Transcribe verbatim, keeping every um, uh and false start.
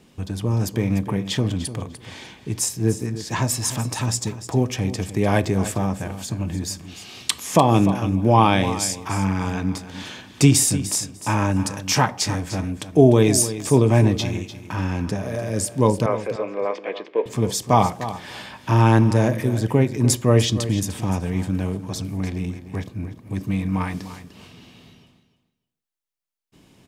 But as well as being a great children's book, it's, it has this fantastic portrait of the ideal father, of someone who's fun and wise and decent and attractive and always full of energy, and uh, as Roald Dahl says on the last page of the book, full of spark. And uh, it was a great inspiration to me as a father, even though it wasn't really written with me in mind.